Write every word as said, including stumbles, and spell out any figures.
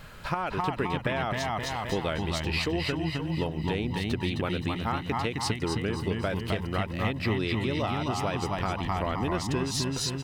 Harder to bring about, although Mister Shorten, long deemed to be one of the architects of the removal of both Kevin Rudd and Julia Gillard as Labor Party Prime Ministers,